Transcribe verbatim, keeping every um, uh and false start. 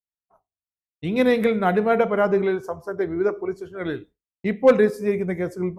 ഇങ്ങനെയെങ്കിൽ നടിമാരുടെ പരാതികളിൽ സംസ്ഥാനത്തെ വിവിധ പോലീസ് സ്റ്റേഷനുകളിൽ ഇപ്പോൾ രജിസ്റ്റർ ചെയ്തിരിക്കുന്ന കേസുകൾ